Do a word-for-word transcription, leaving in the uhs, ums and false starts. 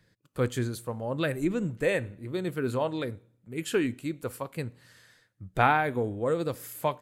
purchases from online. Even then, even if it is online, make sure you keep the fucking bag or whatever the fuck